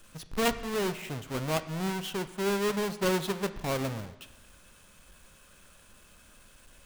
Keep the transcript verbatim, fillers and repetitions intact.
His preparations were not moved so forward as those of the Parliament.